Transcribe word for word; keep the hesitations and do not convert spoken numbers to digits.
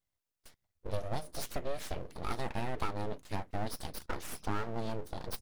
The lift distribution and other aerodynamic characteristics are strongly influenced